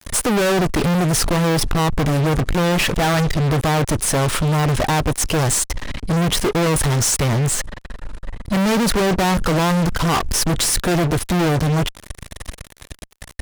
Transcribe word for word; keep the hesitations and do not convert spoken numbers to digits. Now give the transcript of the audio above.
It's the road at the end of the squire's property where the parish of Allington divides itself from that of Abbott's Guest, in which the Earl's house stands, and made his way back along the copse which skirted the field in which